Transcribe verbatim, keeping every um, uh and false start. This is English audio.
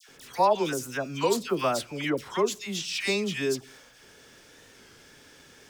The problem is that most of us, when we approach these changes,